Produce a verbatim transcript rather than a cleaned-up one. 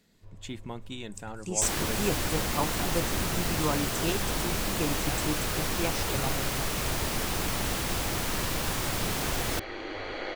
Chief Monkey and founder of Dies wirkt auf die Individualität und Identität der Herstellerin.